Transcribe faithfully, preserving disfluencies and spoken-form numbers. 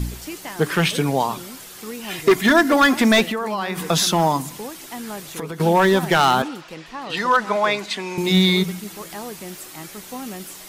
the Christian walk. If you're going to make your life a song for the glory of God, you are going to need